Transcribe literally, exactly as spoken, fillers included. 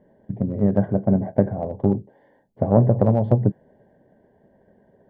لكن هي داخلة فأنا محتاجها على طول. فهو أنت طالما وصلت